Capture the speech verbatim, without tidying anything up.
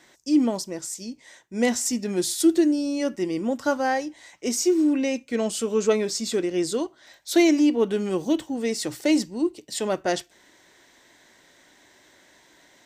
immense merci. Merci de me soutenir, d'aimer mon travail. Et si vous voulez que l'on se rejoigne aussi sur les réseaux, soyez libre de me retrouver sur Facebook, sur ma page